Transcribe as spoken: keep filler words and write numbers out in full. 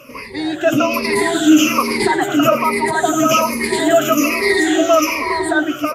Em questão de estilo, sabe que eu faço mais violão e hoje eu fico mano, sabe que